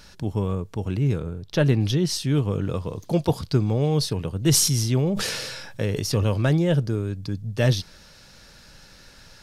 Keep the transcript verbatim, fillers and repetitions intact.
pour, euh, pour les euh, challenger sur leur comportement, sur leurs décisions et sur leur manière de, de, d'agir.